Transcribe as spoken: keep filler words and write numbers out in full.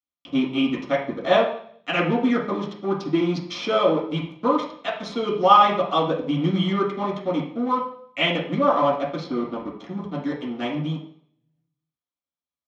aka Detective Ev, and I will be your host for today's show, the first episode live of the new year twenty twenty-four, and we are on episode number two hundred ninety.